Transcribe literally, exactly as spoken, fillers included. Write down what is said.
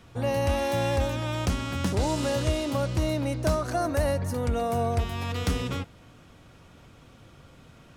הוא מרים אותי מתוך המצולות